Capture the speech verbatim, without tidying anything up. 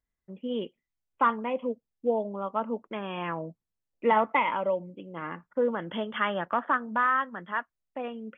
ที่ฟังได้ทุกวงแล้วก็ทุกแนวแล้วแต่อารมณ์จริงนะคือเหมือนเพลงไทยอ่ะก็ฟังบ้างเหมือนถ้าเพลงเพ